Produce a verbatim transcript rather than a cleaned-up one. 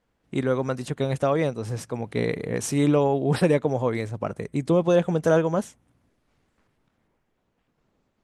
y luego me han dicho que han estado bien, entonces como que eh, sí lo usaría como hobby en esa parte. ¿Y tú me podrías comentar algo más?